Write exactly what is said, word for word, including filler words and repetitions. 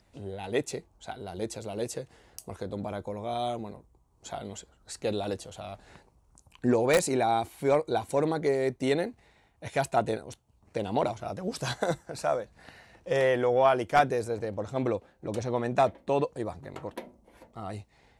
la leche, o sea, la leche es la leche, mosquetón para colgar, bueno, o sea, no sé, es que es la leche, o sea, lo ves y la, la forma que tienen es que hasta te, te enamora, o sea, te gusta, ¿sabes? Eh, luego alicates, desde, por ejemplo, lo que os he comentado, todo, ahí va, que me corto, ahí,